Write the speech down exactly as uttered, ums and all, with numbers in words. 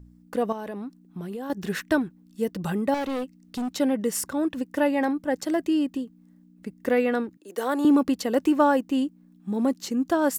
अग्रवारं मया दृष्टं यत् भण्डारे किञ्चन डिस्कौण्ट् विक्रयणं प्रचलति इति। विक्रयणम् इदानीमपि चलति वा इति मम चिन्ता अस्ति।